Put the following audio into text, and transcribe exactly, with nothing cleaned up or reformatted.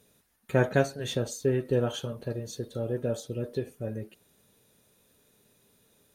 کرکس نشسته، درخشانترین ستاره در صورت فلک